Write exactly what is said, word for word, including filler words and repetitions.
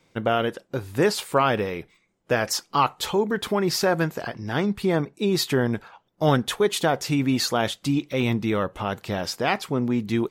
about it this Friday. That's October twenty-seventh at nine p.m. Eastern on twitch.tv slash D-A-N-D-R podcast. That's when we do